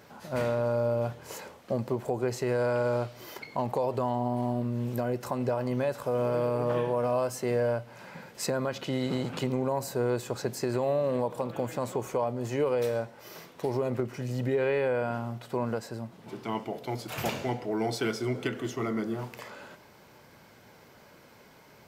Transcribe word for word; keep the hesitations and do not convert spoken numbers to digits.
Euh, on peut progresser euh, encore dans, dans les trente derniers mètres. Euh, voilà, c'est euh, c'est un match qui, qui nous lance euh, sur cette saison. On va prendre confiance au fur et à mesure et, euh, pour jouer un peu plus libéré euh, tout au long de la saison. C'était important ces trois points pour lancer la saison, quelle que soit la manière.